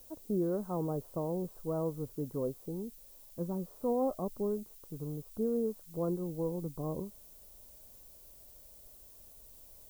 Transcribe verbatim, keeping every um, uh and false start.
I hear how my song swells with rejoicing as I soar upwards to the mysterious wonder world above.